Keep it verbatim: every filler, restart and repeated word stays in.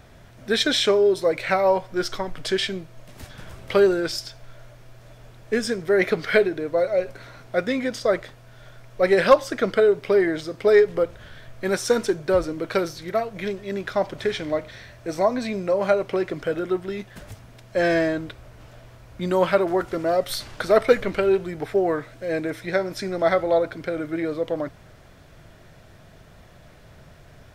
this just shows like how this competition playlist isn't very competitive. I, I I think it's like like it helps the competitive players to play it, but in a sense it doesn't, because you're not getting any competition. Like, as long as you know how to play competitively and you know how to work the maps, because I played competitively before, and if you haven't seen them, I have a lot of competitive videos up on my